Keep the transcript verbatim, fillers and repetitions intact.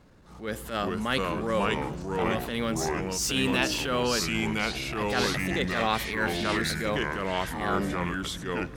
With, uh, with Mike uh, Rowe. Mike Rowe. I don't know if anyone's know seen if that show. Seen that show. I, got, I think it got off air a few years ago. It got off air a few years ago.